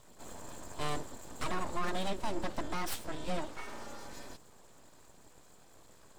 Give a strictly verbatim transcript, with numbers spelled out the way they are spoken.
and I don't want anything but the best for you.